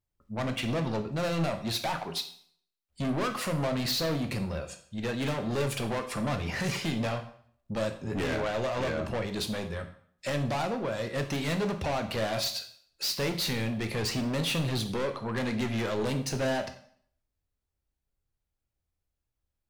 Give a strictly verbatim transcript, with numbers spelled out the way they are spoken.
Why don't you live a little bit? No, no, no, it's backwards. You work for money so you can live. You don't, you don't live to work for money, you know? But yeah. anyway, I, lo- I love yeah. the point you just made there. And by the way, at the end of the podcast, stay tuned because he mentioned his book. We're going to give you a link to that